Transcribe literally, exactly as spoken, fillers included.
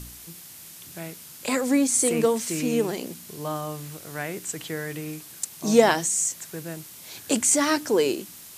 Right. Every single Safety, feeling. Love, right? Security. Yes. It's within. Exactly.